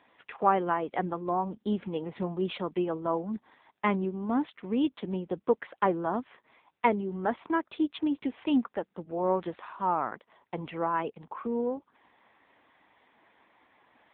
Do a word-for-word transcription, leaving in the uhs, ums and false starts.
twilight and the long evenings when we shall be alone, and you must read to me the books I love, and you must not teach me to think that the world is hard and dry and cruel.